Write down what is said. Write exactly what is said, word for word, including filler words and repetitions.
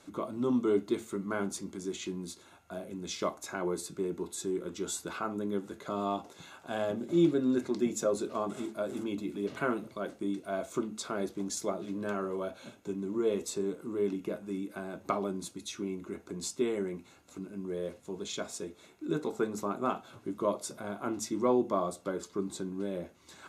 We've got a number of different mounting positions uh, in the shock towers to be able to adjust the handling of the car. Um, even little details that aren't uh, immediately apparent, like the uh, front tyres being slightly narrower than the rear, to really get the uh, balance between grip and steering, front and rear, for the chassis. Little things like that. We've got uh, anti-roll bars both front and rear.